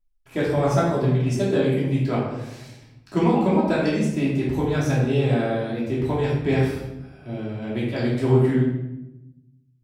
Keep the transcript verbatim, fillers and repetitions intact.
quatre-vingt-cinq en deux mille dix-sept avec une victoire. Comment comment tu analyses tes, tes premières années euh, et tes premières perfs euh, avec, avec du recul?